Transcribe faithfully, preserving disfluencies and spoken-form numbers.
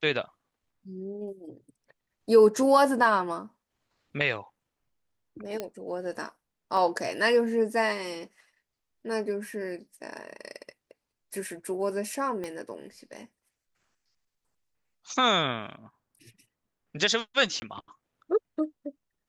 对的。嗯，有桌子大吗？没有。没有桌子大。OK，那就是在，那就是在，就是桌子上面的东西呗。哼，你这是问题吗？